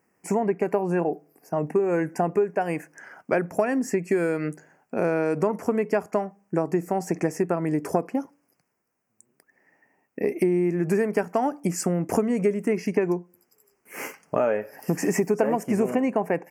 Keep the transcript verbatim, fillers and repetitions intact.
souvent des quatorze euros. C'est un peu, c'est un peu le tarif. Bah, le problème, c'est que euh, dans le premier quart-temps, leur défense est classée parmi les trois pires. Et, et le deuxième quart-temps, ils sont premiers égalité avec Chicago. Ouais, ouais. Donc c'est, c'est totalement c'est schizophrénique ont... en fait.